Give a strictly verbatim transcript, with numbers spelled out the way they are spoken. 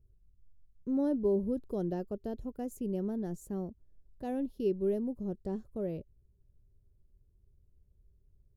মই বহুত কন্দা কটা থকা চিনেমা নাচাওঁ কাৰণ সেইবোৰে মোক হতাশ কৰে।